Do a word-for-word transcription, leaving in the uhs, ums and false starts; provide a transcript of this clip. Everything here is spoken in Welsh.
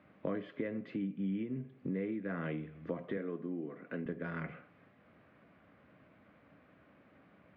Oes gen ti un neu ddau fotel o ddŵr yn dy gar?